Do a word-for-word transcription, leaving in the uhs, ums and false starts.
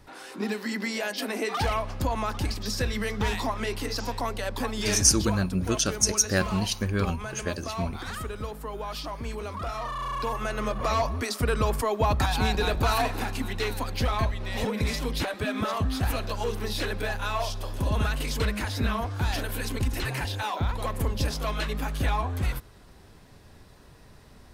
Wie sie sogenannten Wirtschaftsexperten nicht mehr hören, beschwerte sich Monika.